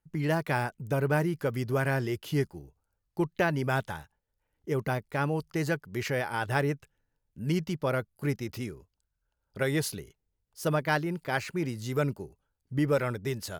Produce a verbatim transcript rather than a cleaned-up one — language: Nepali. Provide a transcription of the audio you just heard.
पिडाका दरबारी कविद्वारा लेखिएको कुट्टा निमाता एउटा कामोत्तेजक विषयआधारित नीतिपरक कृति थियो र यसले समकालीन काश्मिरी जीवनको विवरण दिन्छ।